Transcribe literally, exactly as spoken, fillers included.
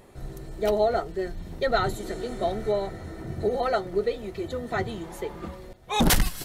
有可能嘅，因為阿樹曾經講過，好可能會比預期中快啲完成。